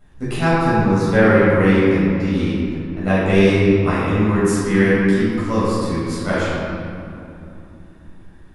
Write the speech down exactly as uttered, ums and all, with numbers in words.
The captain was very grave indeed, and I bade my inward spirit keep close to expression.